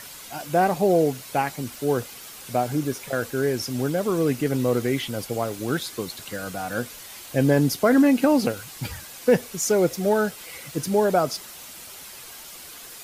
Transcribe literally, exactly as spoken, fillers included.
uh, that whole back and forth about who this character is, and we're never really given motivation as to why we're supposed to care about her. And then Spider-Man kills her. So it's more, it's more about